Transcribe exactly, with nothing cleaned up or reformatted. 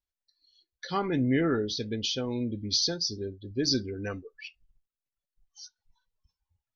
Common mirrors have been shown to be sensitive to visitor numbers.